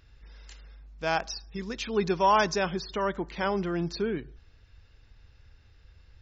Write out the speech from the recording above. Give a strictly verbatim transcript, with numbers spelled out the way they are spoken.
that he literally divides our historical calendar in two.